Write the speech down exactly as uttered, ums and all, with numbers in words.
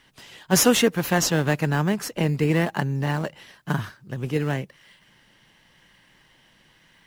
Associate Professor of Economics and Data Analysis. Uh, let me get it right.